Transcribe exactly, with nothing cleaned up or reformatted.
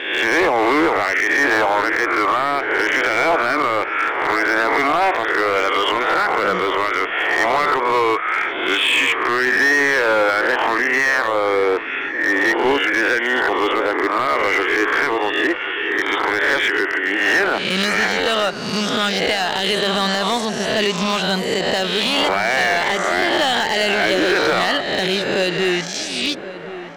Et on, oui, on va essayer de les rencontrer demain, euh, tout à l'heure même, euh, pour lui donner un coup de main, parce qu'elle a besoin de ça, quoi, elle a besoin de... Et moi, comme euh, si je peux aider euh, à mettre en lumière euh, des échos ou des amis qui ont besoin d'un coup de main, bah, je le fais très volontiers. Et tout ce qu'on va faire, c'est que ils viennent. Et nos auditeurs nous sont invités à, à réserver en avance, donc ce sera le dimanche vingt-sept avril, ouais, euh, à dix-neuf heures ouais. à la Louvière originale, tarif de dix-huit